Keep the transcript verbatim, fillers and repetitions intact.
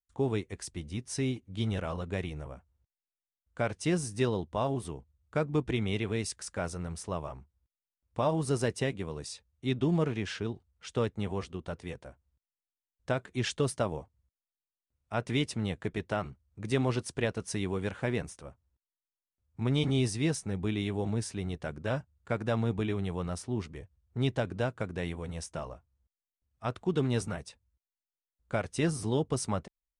ковой экспедиции генерала Горинова. Кортес сделал паузу, как бы примериваясь к сказанным словам. Пауза затягивалась, и Думар решил, что от него ждут ответа. Так и что с того? Ответь мне, капитан, где может спрятаться его верховенство? Мне неизвестны были его мысли не тогда, когда мы были у него на службе, не тогда, когда его не стало. Откуда мне знать? Кортес зло посмотрел